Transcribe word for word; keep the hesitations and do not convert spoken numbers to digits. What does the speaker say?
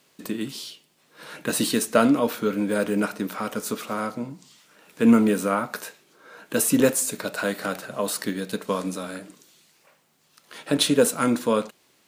ich, dass ich es dann aufhören werde, nach dem Vater zu fragen, wenn man mir sagt, dass die letzte Karteikarte ausgewertet worden sei. Herrn Schieders Antwort